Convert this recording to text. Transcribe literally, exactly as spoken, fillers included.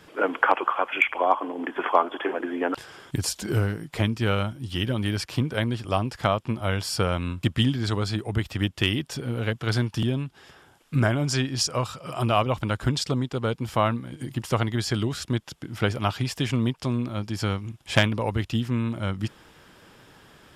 ähm, kartografische Sprachen, um diese Fragen zu thematisieren. Jetzt äh, kennt ja jeder und jedes Kind eigentlich Landkarten als ähm, Gebilde, die sowas wie Objektivität äh, repräsentieren. Meinen Sie, ist auch an der Arbeit, auch wenn da Künstler mitarbeiten, vor allem, gibt es auch eine gewisse Lust mit vielleicht anarchistischen Mitteln, äh, dieser scheinbar objektiven äh,